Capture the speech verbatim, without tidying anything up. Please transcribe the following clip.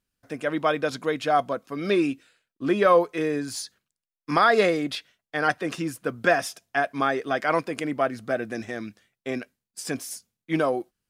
I think everybody does a great job. But for me, Leo is my age, and I think he's the best at my, like, I don't think anybody's better than him in, since, you know,